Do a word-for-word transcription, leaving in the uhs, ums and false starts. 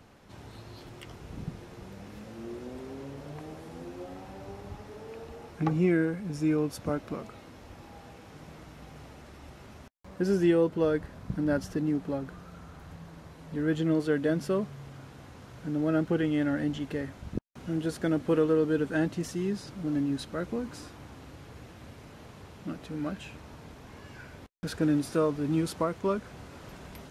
And here is the old spark plug. This is the old plug, and that's the new plug. The originals are Denso, and the one I'm putting in are N G K. I'm just going to put a little bit of anti-seize on the new spark plugs. Not too much. Just going to install the new spark plug.